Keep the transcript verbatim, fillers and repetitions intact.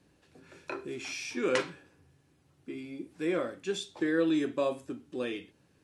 They should be, they are just barely above the blade.